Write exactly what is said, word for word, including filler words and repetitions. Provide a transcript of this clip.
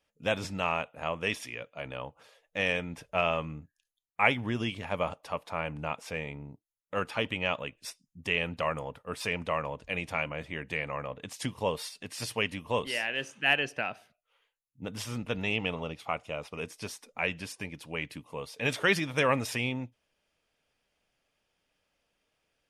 That is not how they see it, I know. And um, I really have a tough time not saying or typing out like Dan Darnold or Sam Darnold anytime I hear Dan Arnold. It's too close. It's just way too close. Yeah, this that is tough. This isn't the Name Analytics podcast, but it's just, I just think it's way too close. And it's crazy that they're on the same